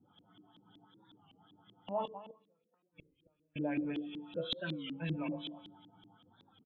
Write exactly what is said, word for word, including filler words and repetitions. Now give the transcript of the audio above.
All language custom and laws.